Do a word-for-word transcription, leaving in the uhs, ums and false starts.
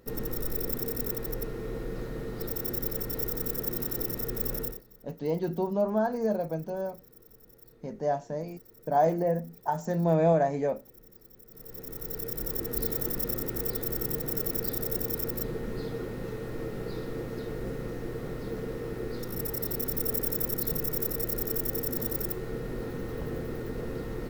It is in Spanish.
Estoy en YouTube normal y de repente veo G T A seis, tráiler, hace nueve horas y yo...